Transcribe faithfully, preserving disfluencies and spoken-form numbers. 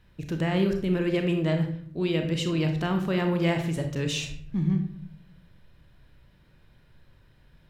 tud eljutni, mert ugye minden újabb és újabb tanfolyam ugye fizetős. Uh-huh.